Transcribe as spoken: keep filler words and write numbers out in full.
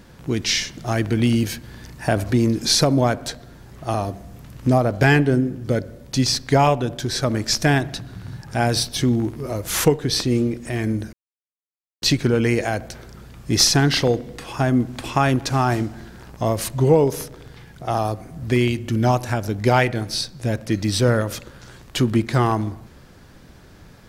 which I believe have been somewhat uh, not abandoned, but discarded to some extent as to uh, focusing and particularly at essential prime, prime time of growth, uh, they do not have the guidance that they deserve to become